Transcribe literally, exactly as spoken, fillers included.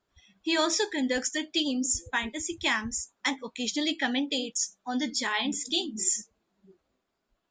He also conducts the team's fantasy camps and occasionally commentates on the Giants' games.